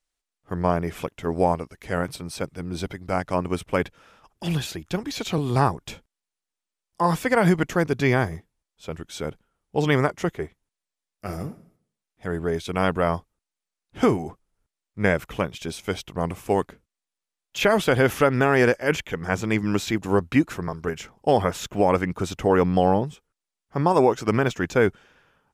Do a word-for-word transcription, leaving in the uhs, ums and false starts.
Hermione flicked her wand at the carrots and sent them zipping back onto his plate. Honestly, don't be such a lout. Oh, I figured out who betrayed the D A, Cedric said. Wasn't even that tricky. Oh? Harry raised an eyebrow. Who? Nev clenched his fist around a fork. Cho said her friend Marietta Edgecombe hasn't even received a rebuke from Umbridge, or her squad of inquisitorial morons. Her mother works at the Ministry, too.